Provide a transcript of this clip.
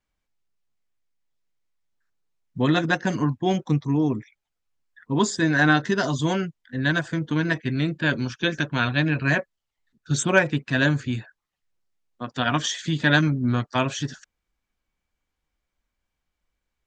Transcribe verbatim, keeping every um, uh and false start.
بقول لك ده كان ألبوم كنترول. وبص إن انا كده اظن ان انا فهمت منك ان انت مشكلتك مع اغاني الراب في سرعة الكلام فيها. ما بتعرفش في كلام، ما بتعرفش تفهم.